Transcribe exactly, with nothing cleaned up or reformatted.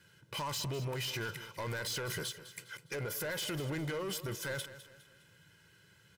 possible moisture on that surface. And the faster the wind goes, the faster